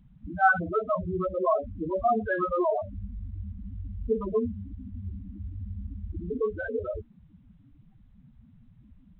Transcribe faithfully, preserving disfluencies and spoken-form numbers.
งานผมก็ต้องดูมาตลอดผมก็ตั้งใจมาตลอดที่ผมต้องไม่ต้องใจเลย